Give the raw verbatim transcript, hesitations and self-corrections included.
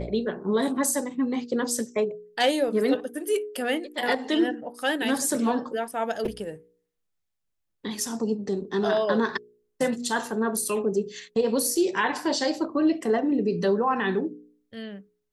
تقريبا. والله انا حاسه ان احنا بنحكي نفس الحاجه ايوه يا بالظبط. بنت. بس انت كمان انا انا اقدم مؤخرا عشت نفس طبيعه الموقف. طبيعه صعبه قوي كده. هي صعبه جدا. انا اه انا أنا مش عارفه انها بالصعوبه دي. هي بصي، عارفه شايفه كل الكلام اللي بيتداولوه عن علوم، امم